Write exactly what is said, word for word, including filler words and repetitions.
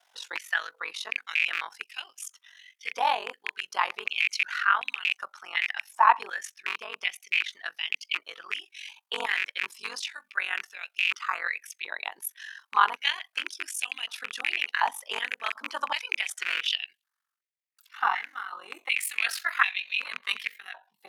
anniversary celebration on the Amalfi Coast. Today, we'll be diving into how Monica planned a fabulous three-day destination event in Italy and infused her brand throughout the entire experience. Monica, thank you so much for joining us, and welcome to the wedding destination. Hi, Molly. Thanks so much for having me, and thank you for that